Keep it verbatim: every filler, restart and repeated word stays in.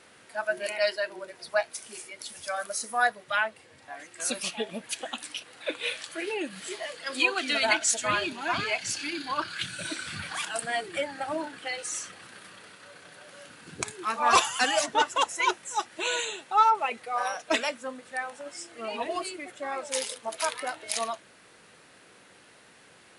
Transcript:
Cover that yeah. goes over when it was wet to keep the instrument dry. My survival bag. Very good. Survival bag. Brilliant. You, know, you were doing extreme, weren't you? Extreme walk. And then in the whole case, I've had a little plastic seat. Oh my god. Uh, my legs on my trousers, my waterproof trousers, my pack up that's gone up